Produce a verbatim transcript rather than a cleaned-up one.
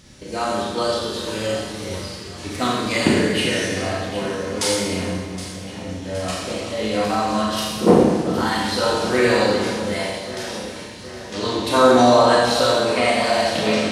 God has blessed us with to come together and share God's word. And, and uh, I can't tell you how much I am so thrilled that the little turmoil episode we had last week